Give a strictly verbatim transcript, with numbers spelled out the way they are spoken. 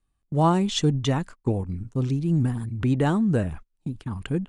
"Why should Jack Gordon, the leading man, be down there?" he countered.